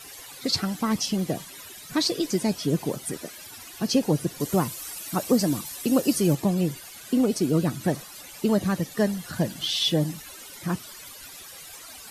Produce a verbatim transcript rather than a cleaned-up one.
是常发青的，它是一直在结果子的，而结果子不断啊？为什么？因为一直有供应，因为一直有养分，因为它的根很深，它